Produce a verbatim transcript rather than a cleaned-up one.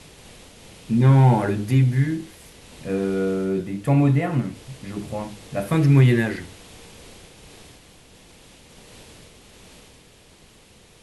Non, le début euh, des temps modernes, je crois. La fin du Moyen Âge.